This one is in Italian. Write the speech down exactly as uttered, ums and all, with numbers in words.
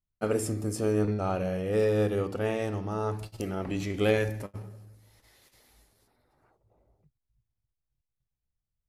Avresti intenzione di andare aereo, treno, macchina, bicicletta?